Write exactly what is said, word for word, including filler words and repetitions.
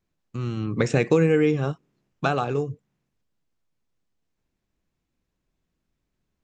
Ừm, bạn xài của Ginari hả? Ba loại luôn.